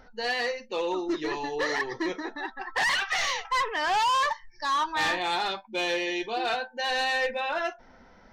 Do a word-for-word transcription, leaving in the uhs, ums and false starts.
để tu dù nữa con mà happy birthday birthday